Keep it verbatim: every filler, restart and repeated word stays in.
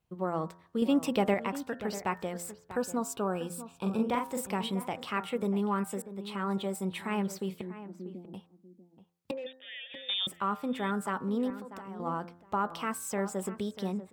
world, weaving together expert perspectives, personal stories, and in-depth discussions that capture the nuances, the challenges, and triumphs we face. Often drowns out meaningful dialogue, Bobcast serves as a beacon,